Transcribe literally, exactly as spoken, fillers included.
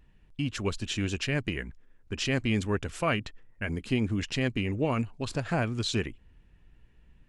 Each was to choose a champion. The champions were to fight, and the king whose champion won was to have the city.